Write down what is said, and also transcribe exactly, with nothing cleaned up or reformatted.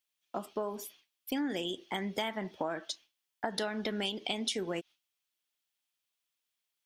of both Finlay and Devonport adorn the main entryway.